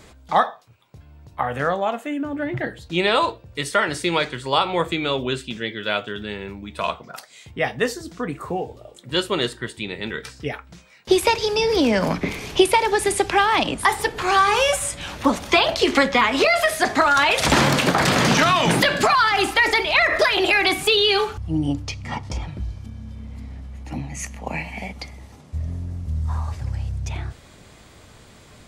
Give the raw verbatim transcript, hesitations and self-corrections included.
Are are there a lot of female drinkers? You know, it's starting to seem like there's a lot more female whiskey drinkers out there than we talk about. Yeah, this is pretty cool though. This one is Christina Hendricks. Yeah. He said he knew you. He said it was a surprise. A surprise? Well, thank you for that. Here's a surprise. Joe! Surprise! There's an airplane here to see you. You need to cut him from his forehead all the way down.